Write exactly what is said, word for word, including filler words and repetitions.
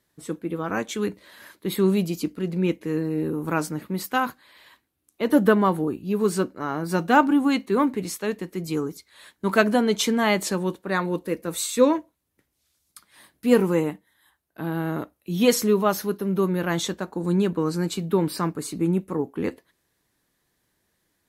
все переворачивает. То есть вы увидите предметы в разных местах. Это домовой. Его задабривает, и он перестает это делать. Но когда начинается вот прям вот это все, первое, если у вас в этом доме раньше такого не было, значит, дом сам по себе не проклят.